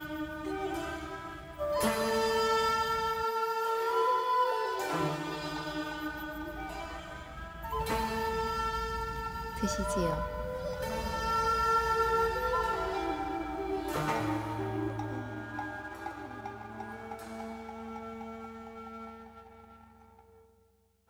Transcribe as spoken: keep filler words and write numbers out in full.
드시지요.